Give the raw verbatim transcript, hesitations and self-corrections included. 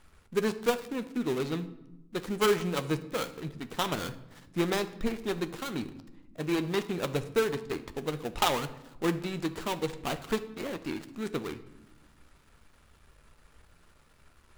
The destruction of feudalism, the conversion of the serf into the commoner, the emancipation of the communist, and the admission of the third estate to political power were deeds accomplished by Christianity exclusively.